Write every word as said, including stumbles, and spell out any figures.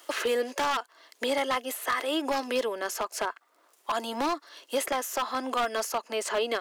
Film त मेरा लागि साह्रै गम्भीर हुन सक्छ अनि म यसलाई सहन गर्न सक्ने छैन।